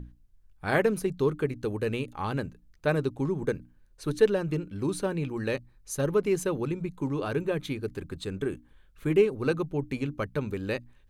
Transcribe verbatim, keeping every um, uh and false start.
ஆடம்ஸைத் தோற்கடித்த உடனே ஆனந்த் தனது குழுவுடன் சுவிட்சர்லாந்தின் லூசானில் உள்ள சர்வதேச ஒலிம்பிக் குழு அருங்காட்சியகத்திற்குச் சென்று, ஃபிடே உலகப் போட்டியில் பட்டம் வெல்ல